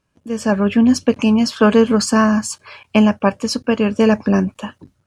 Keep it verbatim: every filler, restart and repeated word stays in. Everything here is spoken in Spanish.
Desarrolla unas pequeñas flores rosadas en la parte superior de la planta.